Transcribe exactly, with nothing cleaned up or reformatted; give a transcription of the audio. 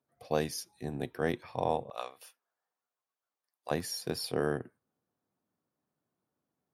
place in the great hall of Leicester